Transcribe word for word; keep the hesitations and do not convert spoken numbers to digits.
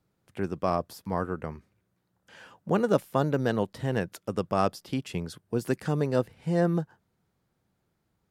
after the Bab's martyrdom. One of the fundamental tenets of the Bab's teachings was the coming of him